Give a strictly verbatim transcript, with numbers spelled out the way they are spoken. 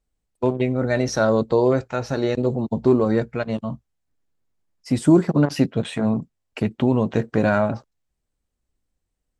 todo bien organizado, todo está saliendo como tú lo habías planeado. Si surge una situación que tú no te esperabas,